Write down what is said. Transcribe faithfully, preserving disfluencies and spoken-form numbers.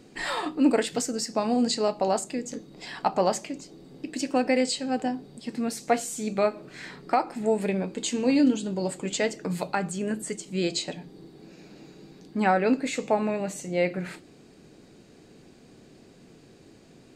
Ну, короче, посуду все помыла, начала ополаскивать, ополаскивать, и потекла горячая вода. Я думаю, спасибо. Как вовремя? Почему ее нужно было включать в одиннадцать вечера? Не, Аленка еще помылась, я ей говорю...